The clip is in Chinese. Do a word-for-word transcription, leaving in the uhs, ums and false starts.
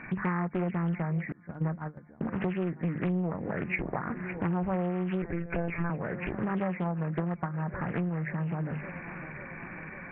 他这张专辑的那八个人物就是以英文为主啊，然后或者是以歌唱为主，那这时候我们就会帮他排英文相关的